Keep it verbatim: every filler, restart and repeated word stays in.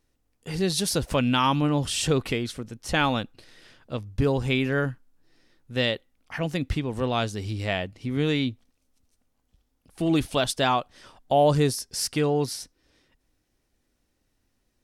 it is just a phenomenal showcase for the talent of Bill Hader that I don't think people realized that he had. He really fully fleshed out all his skills